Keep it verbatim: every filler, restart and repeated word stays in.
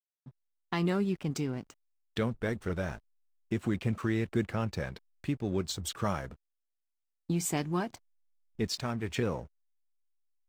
I know you can do it. Don't beg for that. If we can create good content, people would subscribe. You said what? It's time to chill.